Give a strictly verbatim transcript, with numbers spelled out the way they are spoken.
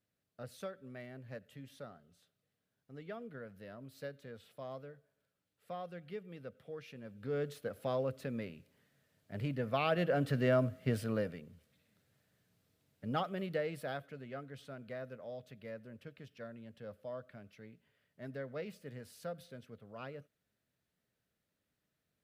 A certain man had two sons, and the younger of them said to his father, Father, give me the portion of goods that falleth to me. And he divided unto them his living. And not many days after, the younger son gathered all together and took his journey into a far country, and there wasted his substance with riot.